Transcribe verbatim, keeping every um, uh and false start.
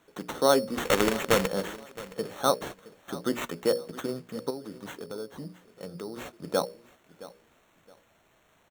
To try this arrangement as it helps to bridge the gap between people with disabilities and those without.